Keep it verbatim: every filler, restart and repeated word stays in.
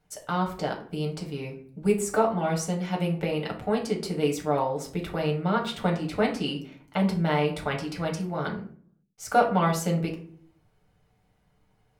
After the interview, with Scott Morrison having been appointed to these roles between March twenty twenty and May twenty twenty-one. Scott Morrison be-